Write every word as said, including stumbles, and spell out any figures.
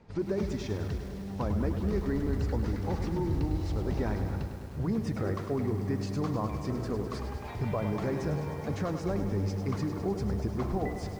For data sharing, by making agreements on the optimal rules for the game. We integrate all your digital marketing tools, combine the data and translate these into automated reports